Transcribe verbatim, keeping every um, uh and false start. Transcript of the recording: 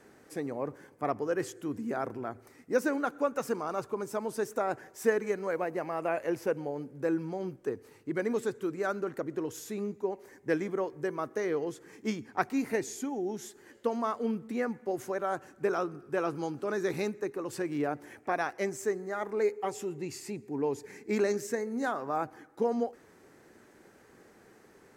Señor, para poder estudiarla. Y hace unas cuantas semanas comenzamos esta serie nueva llamada El Sermón del Monte. Y venimos estudiando el capítulo cinco del libro de Mateos. Y aquí Jesús toma un tiempo fuera de, la, de las montones de gente que lo seguía para enseñarle a sus discípulos. Y le enseñaba cómo